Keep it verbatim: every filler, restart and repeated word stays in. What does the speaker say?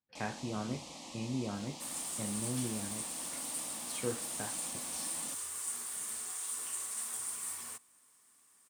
cationic, anionic, and nonionic surfactants.